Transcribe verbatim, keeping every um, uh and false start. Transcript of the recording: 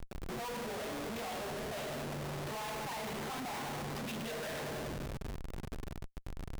Oh boy, we all know the thing. So I decided to come back to be different.